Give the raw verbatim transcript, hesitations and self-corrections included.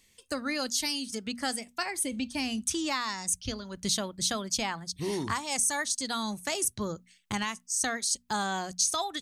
The Real changed it because at first it became T I's Killing with the Shoulder, the Shoulder Challenge. Ooh. I had searched it on Facebook and I searched uh, shoulder,